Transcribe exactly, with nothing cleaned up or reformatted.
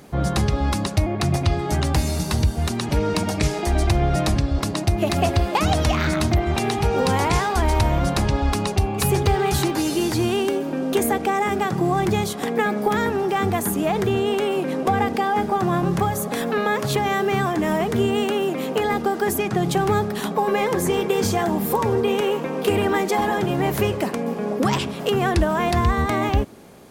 Sipewe shubigiji, kisa karanga kuonjesho, na kwa mganga siendi. Bora kawe kwa mampos, macho yameona wengi, ila koko sitochomoka, umeuzidisha ufundi. Kilimanjaro nimefika, we, iyo ndo I like.